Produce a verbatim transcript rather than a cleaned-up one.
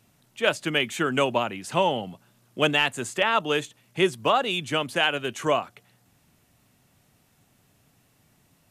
just to make sure nobody's home. When that's established, his buddy jumps out of the truck.